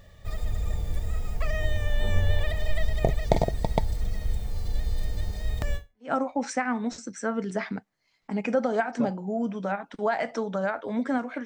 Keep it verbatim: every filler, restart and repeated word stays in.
ليه اروحه في ساعة ونص بسبب الزحمة؟ انا كده ضيعت صح. مجهود وضيعت وقت وضيعت، وممكن اروح